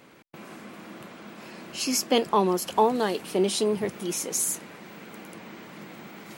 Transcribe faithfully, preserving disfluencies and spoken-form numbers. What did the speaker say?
She spent almost all night finishing her thesis.